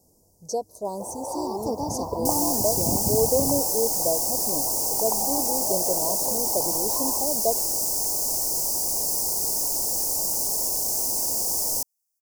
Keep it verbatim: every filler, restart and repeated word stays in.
जब फ्रांसीसी लीग की प्रेरणा पर बोर्डो में एक बैठक में रग्बी लीग इंटरनेशनल फेडरेशन का गठन